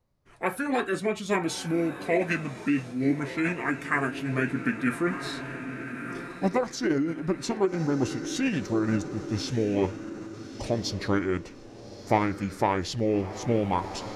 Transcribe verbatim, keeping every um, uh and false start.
I feel like as much as I'm a small cog in the big war machine, I can actually make a big difference. Well, that's it, but it's not like in Rainbow Six Siege where it is the, the smaller, concentrated five v five small, small maps.